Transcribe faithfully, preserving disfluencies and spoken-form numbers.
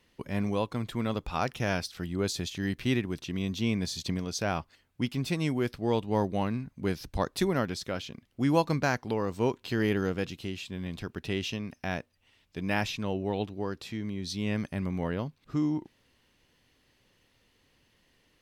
And welcome to another podcast for U S History Repeated with Jimmy and Gene. This is Jimmy LaSalle. We continue with World War One with part two in our discussion. We welcome back Laura Vogt, Curator of Education and Interpretation at the National World War Two Museum and Memorial, who